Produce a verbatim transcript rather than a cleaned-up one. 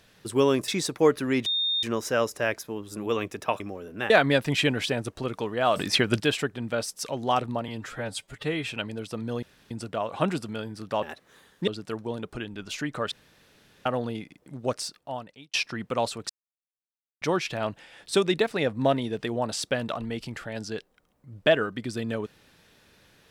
was willing. She supports the regional sales tax, but wasn't willing to talk more than that. Yeah, I mean, I think she understands the political realities here. The district invests a lot of money in transportation. I mean, there's the millions of dollars, hundreds of millions of dollars that they're willing to put into the streetcars. Not only what's on H Street, but also Georgetown. So they definitely have money that they want to spend on making transit better because they know